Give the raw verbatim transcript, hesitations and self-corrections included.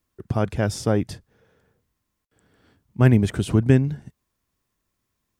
podcast site. My name is Chris Woodman,